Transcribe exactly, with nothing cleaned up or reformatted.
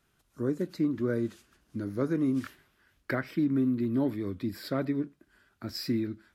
Roeddet ti'n dweud na fyddwn ni'n gallu mynd i nofio dydd Sadwrn a Sul